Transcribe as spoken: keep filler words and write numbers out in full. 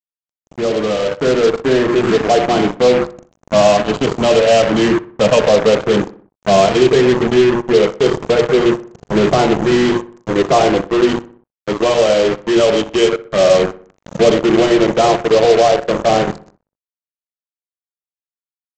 be able to share their experiences with like-minded folks. Uh, it's just another avenue to help our veterans. Uh, anything we can do to assist veterans in their time of need, in their time of grief, as well as being able to get uh, what has been weighing them down for their whole life sometimes